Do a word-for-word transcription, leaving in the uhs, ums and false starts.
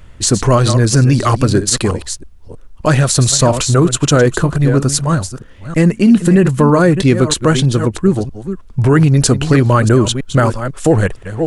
Surprising is in the opposite skill. I have some soft notes which I accompany with a smile, an infinite variety of expressions of approval, bringing into play my nose, mouth, forehead,